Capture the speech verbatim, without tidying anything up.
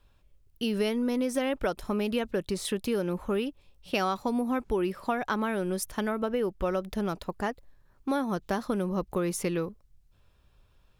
Event মেনেজাৰে প্ৰথমে দিয়া প্ৰতিশ্ৰুতি অনুসৰি সেৱাসমূহৰ পৰিসৰ আমাৰ অনুষ্ঠানৰ বাবে উপলব্ধ নথকাত মই হতাশ অনুভৱ কৰিছিলোঁ।